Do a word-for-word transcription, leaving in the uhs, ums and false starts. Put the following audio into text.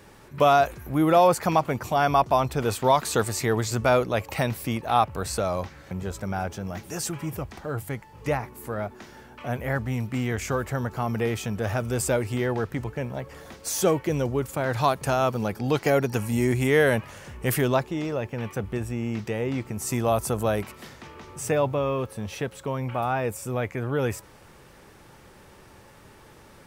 But we would always come up and climb up onto this rock surface here, which is about like ten feet up or so. And just imagine like, this would be the perfect deck for a, an Airbnb or short-term accommodation, to have this out here where people can like soak in the wood-fired hot tub and like look out at the view here. And if you're lucky, like, and it's a busy day, you can see lots of like sailboats and ships going by. It's like a really